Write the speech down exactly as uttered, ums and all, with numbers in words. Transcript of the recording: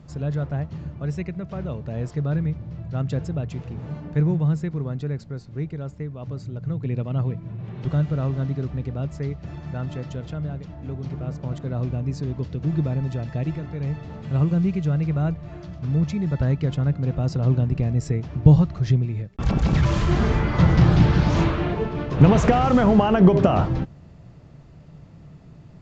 सिला जाता है और इससे कितना फ़ायदा होता है, इसके बारे में रामचरित से बातचीत की। फिर वो वहाँ से पूर्वांचल एक्सप्रेस वे के रास्ते वापस लखनऊ के लिए रवाना हुए। दुकान पर राहुल गांधी के रुकने के बाद से रामचरित चर्चा में आ गए। लोग उनके पास पहुंचकर राहुल गांधी से गुफ्तगू के बारे में जानकारी करते रहे। राहुल गांधी के जाने के बाद मोची ने बताया कि अचानक मेरे पास राहुल गांधी के आने से बहुत खुशी मिली है। नमस्कार, मैं हूं मानक गुप्ता।